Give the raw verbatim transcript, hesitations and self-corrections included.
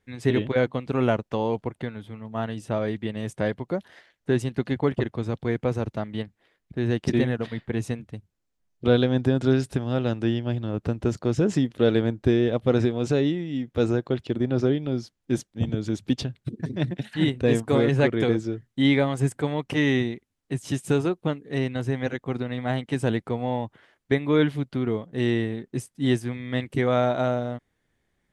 en serio Sí, pueda controlar todo porque uno es un humano y sabe y viene de esta época. Entonces siento que cualquier cosa puede pasar también. Entonces hay que sí. tenerlo muy presente. Probablemente nosotros estemos hablando y imaginando tantas cosas y probablemente aparecemos ahí y pasa cualquier dinosaurio y nos, es- y nos espicha. Sí, es También como, puede ocurrir exacto. eso. Y digamos, es como que es chistoso cuando, no sé, me recuerdo una imagen que sale como, vengo del futuro, eh, es- y es un men que va